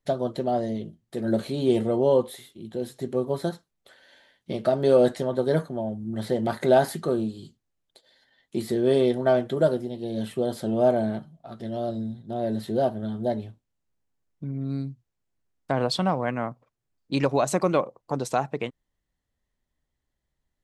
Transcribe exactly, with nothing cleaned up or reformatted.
están con temas de tecnología y robots y, y todo ese tipo de cosas. Y en cambio, este motoquero es como, no sé, más clásico y, y se ve en una aventura que tiene que ayudar a salvar a, a que no hagan nada de la ciudad, que no hagan daño. Mm, la verdad suena bueno. ¿Y lo jugaste cuando, cuando estabas pequeño?